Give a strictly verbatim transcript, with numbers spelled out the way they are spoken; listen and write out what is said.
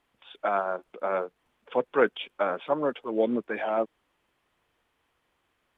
uh, uh, footbridge, uh, similar to the one that they have